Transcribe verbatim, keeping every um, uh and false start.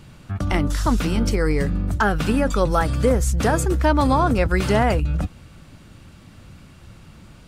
and comfy interior. A vehicle like this doesn't come along every day.